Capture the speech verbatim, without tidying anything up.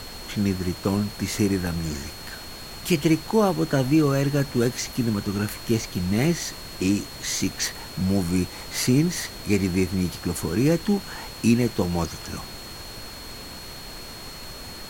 συνειδητών της Ήριδα Music. Κεντρικό από τα δύο έργα του έξι κινηματογραφικές σκηνές ή Six Movie Scenes για τη διεθνή κυκλοφορία του είναι το ομότιτλο.